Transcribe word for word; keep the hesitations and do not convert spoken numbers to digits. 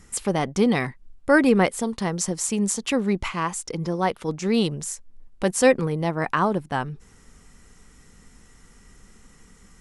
As for that dinner, Birdie might sometimes have seen such a repast in delightful dreams, but certainly never out of them.